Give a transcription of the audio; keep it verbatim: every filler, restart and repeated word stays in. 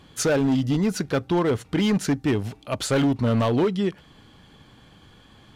социальной единицы, которая в принципе в абсолютной аналогии